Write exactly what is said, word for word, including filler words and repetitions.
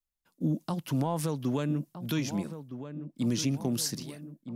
O automóvel do ano dois mil. Imagine como seria.